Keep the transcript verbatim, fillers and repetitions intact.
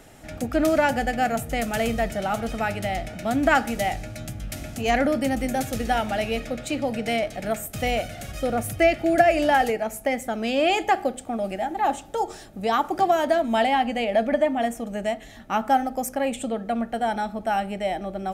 ಕುಕನೂರ ಗದಗ ರಸ್ತೆ ಮಳೆಯಿಂದ ಜಲಾವೃತವಾಗಿದೆ, ಬಂದಾಗಿದೆ. ಎರಡು ದಿನದಿಂದ ಸುರಿದ ಮಳೆಗೆ ಕೊಚ್ಚಿ ಹೋಗಿದೆ ರಸ್ತೆ. ಸೊ ರಸ್ತೆ ಕೂಡ ಇಲ್ಲ, ಅಲ್ಲಿ ರಸ್ತೆ ಸಮೇತ ಕೊಚ್ಕೊಂಡು ಹೋಗಿದೆ. ಅಂದರೆ ಅಷ್ಟು ವ್ಯಾಪಕವಾದ ಮಳೆ ಆಗಿದೆ, ಎಡಬಿಡದೆ ಮಳೆ ಸುರಿದಿದೆ. ಆ ಕಾರಣಕ್ಕೋಸ್ಕರ ಇಷ್ಟು ದೊಡ್ಡ ಮಟ್ಟದ ಅನಾಹುತ ಆಗಿದೆ ಅನ್ನೋದನ್ನು